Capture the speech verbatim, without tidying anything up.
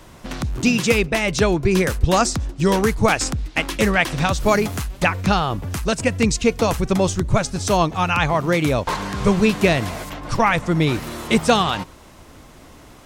D J Bad Joe will be here, plus your requests at interactive house party dot com. Let's get things kicked off with the most requested song on iHeartRadio. The Weeknd, Cry For Me. It's on.